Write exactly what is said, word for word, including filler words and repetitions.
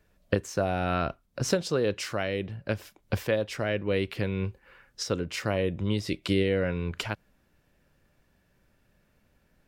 It's uh, essentially a trade, a, a fair trade where you can sort of trade music gear and cat